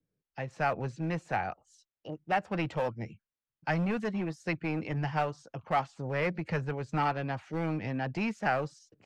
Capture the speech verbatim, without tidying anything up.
I thought was missiles. That's what he told me. I knew that he was sleeping in the house across the way because there was not enough room in Adi's house